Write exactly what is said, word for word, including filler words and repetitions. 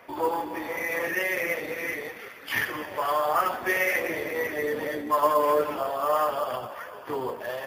वो मेरे छुपा दे मौला तो